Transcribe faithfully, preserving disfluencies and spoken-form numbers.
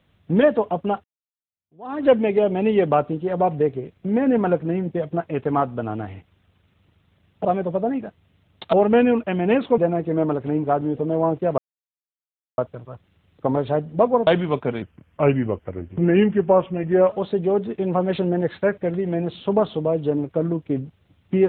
मैं तो अपना वहाँ जब मैं गया मैंने ये बातें की। अब आप देखे मैंने मलक नईम पे अपना एतमाद बनाना है और हमें तो पता नहीं था, और मैंने उन एम एन एस को देना कि मैं मलक नईम का आदमी हूँ, तो मैं वहाँ क्या बात करता कमर शायद बकर आई भी बकर रही आई भी बकर रही नईम के पास में गया, उससे जो इन्फॉर्मेशन मैंने एक्सट्रैक्ट कर दी, मैंने सुबह सुबह जनरल कल्लू की